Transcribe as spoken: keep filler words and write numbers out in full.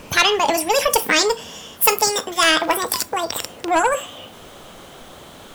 pattern, but it was really hard to find something that wasn't, like, wool.